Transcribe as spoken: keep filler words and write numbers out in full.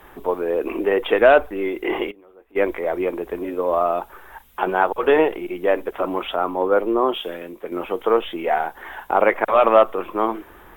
de, de Cherat y, y nos decían que habían detenido a, a Nagore y ya empezamos a movernos entre nosotros y a, a recabar datos, ¿no?